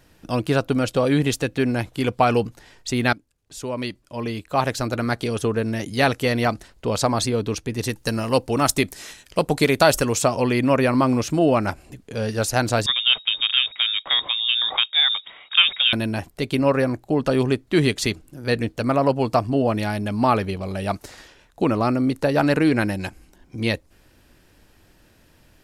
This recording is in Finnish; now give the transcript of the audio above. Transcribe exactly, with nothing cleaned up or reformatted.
On kisattu myös tuo yhdistetyn kilpailu. Siinä Suomi oli kahdeksantena mäkiosuuden jälkeen ja tuo sama sijoitus piti sitten loppuun asti. Loppukiritaistelussa oli Norjan Magnus Moen, ja hän sai hänen teki Norjan kultajuhlit tyhjiksi venyttämällä lopulta Moenia ennen maaliviivalle. Ja kuunnellaan, mitä Janne Ryynänen miettii.